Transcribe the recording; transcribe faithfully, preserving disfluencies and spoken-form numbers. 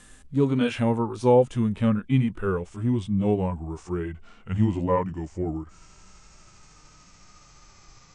Gilgamesh, however, resolved to encounter any peril, for he was no longer afraid, and he was allowed to go forward.